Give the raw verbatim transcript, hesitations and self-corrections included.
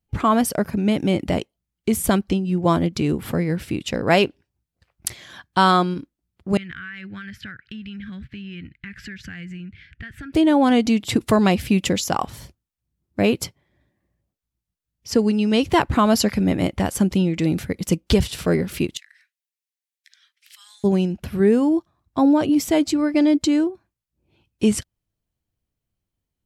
promise or commitment that is something you want to do for your future, right? Um, when I want to start eating healthy and exercising, that's something I want to do to, for my future self, right? So when you make that promise or commitment, that's something you're doing for, it's a gift for your future. Following through on what you said you were going to do is